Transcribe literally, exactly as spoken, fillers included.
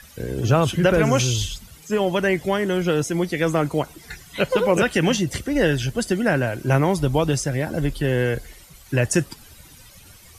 Euh, Genre plus D'après moi, je, on va dans les coins, là, je, c'est moi qui reste dans le coin. Ça pour dire que moi, j'ai trippé, je sais pas si t'as vu la, la, l'annonce de boîte de céréales avec euh, la petite